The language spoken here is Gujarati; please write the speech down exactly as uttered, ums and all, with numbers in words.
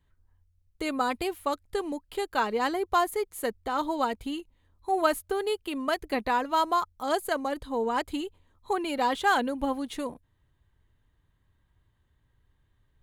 તે માટે ફક્ત મુખ્ય કાર્યાલય પાસે જ સત્તા હોવાથી, હું વસ્તુની કિંમત ઘટાડવામાં અસમર્થ હોવાથી હું નિરાશા અનુભવું છું.